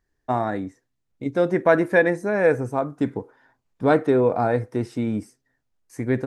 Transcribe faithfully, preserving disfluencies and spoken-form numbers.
mais. Então, tipo, a diferença é essa, sabe? Tipo, tu vai ter o- a R T X